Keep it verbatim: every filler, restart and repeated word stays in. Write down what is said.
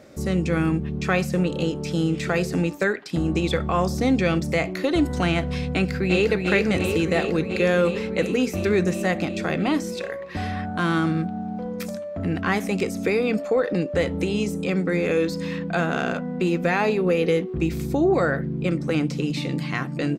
syndrome, trisomy eighteen, trisomy thirteen. These are all syndromes that could implant and create, and create a pregnancy create, that would create, go create, at least create, through the second trimester. Um, and I think it's very important that these embryos uh, be evaluated before implantation happens.